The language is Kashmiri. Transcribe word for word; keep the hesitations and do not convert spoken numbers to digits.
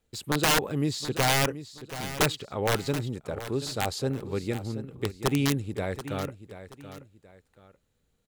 یَتھ منٛز آو أمِس سٹار ڈسٹ ایوارڈزن ہٕنٛدِ طرفہٕ ساسن ؤرۍ یَن ہُنٛد بہتریٖن ہِدایت کار